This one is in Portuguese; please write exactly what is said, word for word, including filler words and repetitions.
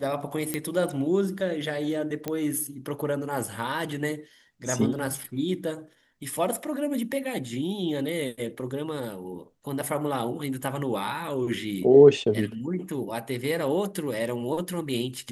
Dava pra conhecer todas as músicas, já ia depois ir procurando nas rádios, né? Gravando nas Sim. fitas. E fora os programas de pegadinha, né? Programa, o- quando a Fórmula Um ainda tava no auge. Poxa Era vida. muito, a T V era outro, era um outro ambiente